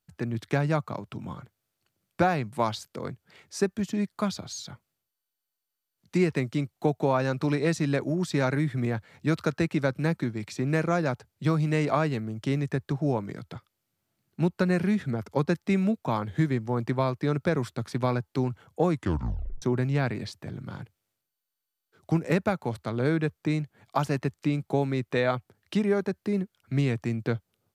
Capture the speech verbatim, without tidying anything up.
nytkään jakautumaan. Päinvastoin, se pysyi kasassa. Tietenkin koko ajan tuli esille uusia ryhmiä, jotka tekivät näkyviksi ne rajat, joihin ei aiemmin kiinnitetty huomiota. Mutta ne ryhmät otettiin mukaan hyvinvointivaltion perustaksi valettuun oikeudenmukaisuuden järjestelmään. Kun epäkohta löydettiin, asetettiin komitea, kirjoitettiin mietintö,